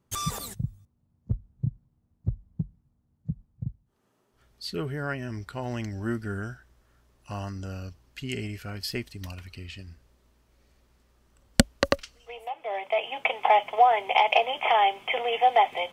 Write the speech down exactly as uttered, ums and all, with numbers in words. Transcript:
So here I am calling Ruger on the P eighty-five safety modification. Remember that you can press one at any time to leave a message.